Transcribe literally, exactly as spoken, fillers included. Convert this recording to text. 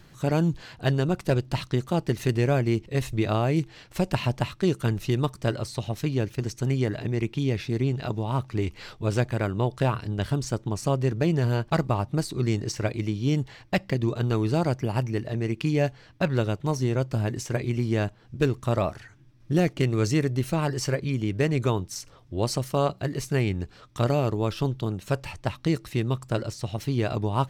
مؤخرا أن مكتب التحقيقات الفيدرالي إف بي آي فتح تحقيقا في مقتل الصحفية الفلسطينية الأمريكية شيرين أبو عاقلة، وذكر الموقع أن خمسة مصادر بينها أربعة مسؤولين إسرائيليين أكدوا أن وزارة العدل الأمريكية أبلغت نظيرتها الإسرائيلية بالقرار. لكن وزير الدفاع الإسرائيلي بيني غانتس وصف الاثنين قرار واشنطن فتح تحقيق في مقتل الصحفية أبو عاقلة